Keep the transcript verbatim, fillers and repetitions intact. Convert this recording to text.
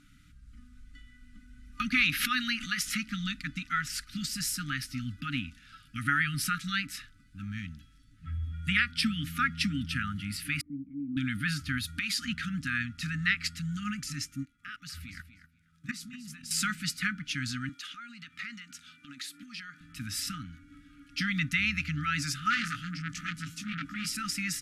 Okay, finally, let's take a look at the Earth's closest celestial buddy, our very own satellite, the Moon. The actual factual challenges facing any lunar visitors basically come down to the next to non-existent atmosphere. This means that surface temperatures are entirely dependent on exposure to the sun. During the day, they can rise as high as one hundred twenty-three degrees Celsius,